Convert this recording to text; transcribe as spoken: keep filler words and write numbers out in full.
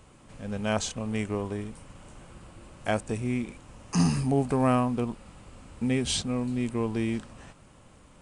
in the National Negro League. After he moved around the National Negro League,